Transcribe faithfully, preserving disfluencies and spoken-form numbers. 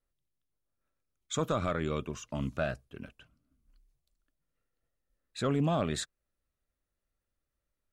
Sotaharjoitus on päättynyt. Se oli maalis